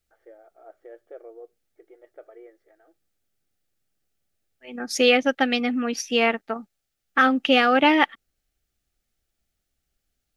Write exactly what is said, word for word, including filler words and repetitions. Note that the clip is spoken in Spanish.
hacia, hacia este robot que tiene esta apariencia, ¿no? Bueno, sí, eso también es muy cierto. Aunque ahora